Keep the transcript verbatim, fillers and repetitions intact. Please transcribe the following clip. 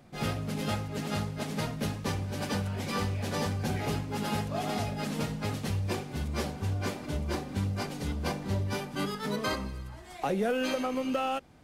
Ayalla mamunda